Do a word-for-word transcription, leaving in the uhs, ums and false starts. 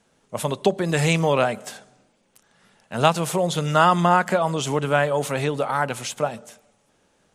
waarvan de top in de hemel reikt. En laten we voor ons een naam maken, anders worden wij over heel de aarde verspreid.